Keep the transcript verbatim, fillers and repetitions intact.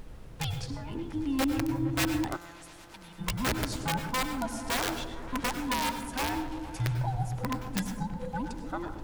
Mustache,